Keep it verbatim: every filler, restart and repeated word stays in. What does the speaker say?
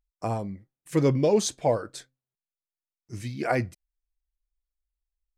Um, for the most part, the idea